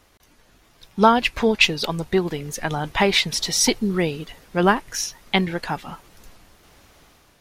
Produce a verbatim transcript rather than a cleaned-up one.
Large porches on the buildings allowed patients to sit and read, relax, and recover.